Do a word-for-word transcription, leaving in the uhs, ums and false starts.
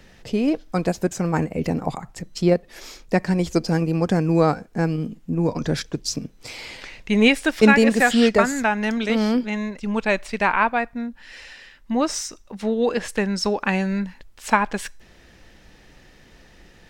Okay, und das wird von meinen Eltern auch akzeptiert. Da kann ich sozusagen die Mutter nur, ähm, nur unterstützen. Die nächste Frage ist Gefühl, ja spannender, dass, nämlich, mh. wenn die Mutter jetzt wieder arbeiten muss, wo ist denn so ein zartes